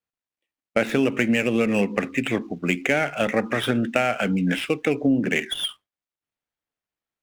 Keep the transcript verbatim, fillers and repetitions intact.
Va ser la primera dona del Partit Republicà a representar a Minnesota al Congrés.